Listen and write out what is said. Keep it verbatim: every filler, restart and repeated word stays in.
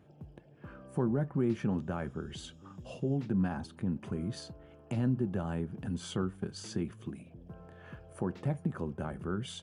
For recreational divers, hold the mask in place and the dive and surface safely. For technical divers,